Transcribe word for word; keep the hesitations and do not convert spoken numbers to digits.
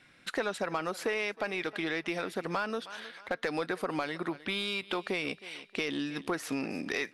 Pues que los hermanos sepan y lo que yo les dije a los hermanos, tratemos de formar el grupito, que, que él pues mm, eh,